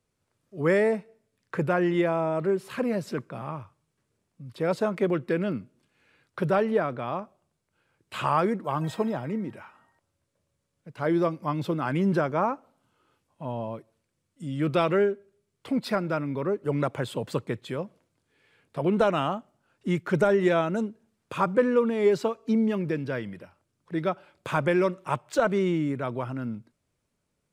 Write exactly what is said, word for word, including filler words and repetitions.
왜 그달리아를 살해했을까? 제가 생각해 볼 때는 그달리아가 다윗 왕손이 아닙니다. 다윗 왕손 아닌 자가 어, 이 유다를 통치한다는 것을 용납할 수 없었겠죠. 더군다나 이 그달리아는 바벨론에서 임명된 자입니다. 그러니까 바벨론 앞잡이라고 하는